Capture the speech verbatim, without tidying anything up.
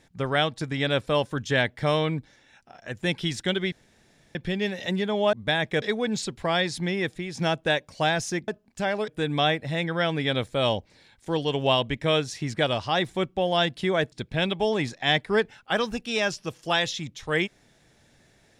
the route to the N F L for Jack Coan. I think he's going to be opinion. And you know what? Back up. It wouldn't surprise me if he's not that classic Tyler that might hang around the N F L for a little while because he's got a high football I Q. It's dependable. He's accurate. I don't think he has the flashy trait